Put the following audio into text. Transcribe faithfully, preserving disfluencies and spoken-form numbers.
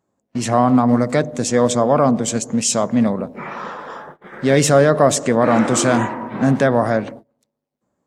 isa, anna mulle kätte see osa varandusest, mis saab minule. Ja isa jagaski varanduse nende vahel.